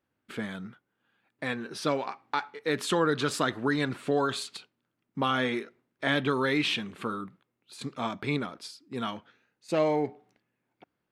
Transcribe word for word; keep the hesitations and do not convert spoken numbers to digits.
fan. And so I, it sort of just like reinforced my adoration for uh, Peanuts, you know. So